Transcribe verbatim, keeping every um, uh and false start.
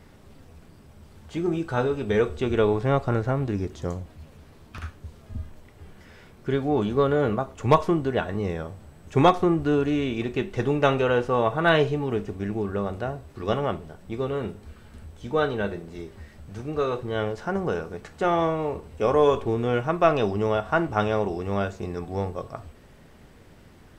지금 이 가격이 매력적이라고 생각하는 사람들이겠죠. 그리고 이거는 막 조막손들이 아니에요. 조막손들이 이렇게 대동단결해서 하나의 힘으로 이렇게 밀고 올라간다? 불가능합니다. 이거는 기관이라든지 누군가가 그냥 사는 거예요. 특정 여러 돈을 한 방에 운용할, 한 방향으로 운용할 수 있는 무언가가.